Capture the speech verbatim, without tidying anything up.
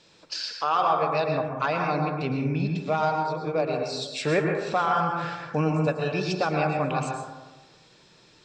Aber wir werden noch einmal mit dem Mietwagen so über den Strip fahren und uns das Lichtermeer von Las